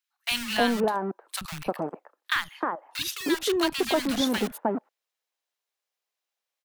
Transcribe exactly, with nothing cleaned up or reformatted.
England, England cokolwiek. cokolwiek. Ale, Ale jeśli na przykład jedziemy do Szwajcarii,